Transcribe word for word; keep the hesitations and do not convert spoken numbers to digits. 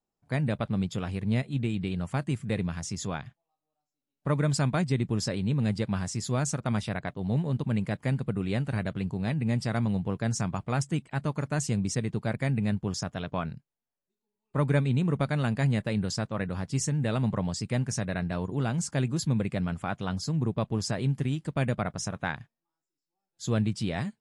kan dapat memicu lahirnya ide-ide inovatif dari mahasiswa. Program Sampah Jadi Pulsa ini mengajak mahasiswa serta masyarakat umum untuk meningkatkan kepedulian terhadap lingkungan dengan cara mengumpulkan sampah plastik atau kertas yang bisa ditukarkan dengan pulsa telepon. Program ini merupakan langkah nyata Indosat Oredo Hutchison dalam mempromosikan kesadaran daur ulang sekaligus memberikan manfaat langsung berupa pulsa I M T R I kepada para peserta. Suandi Cia,